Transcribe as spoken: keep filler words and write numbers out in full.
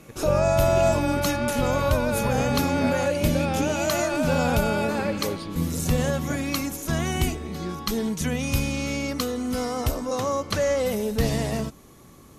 Everything you've been dreaming of, oh baby.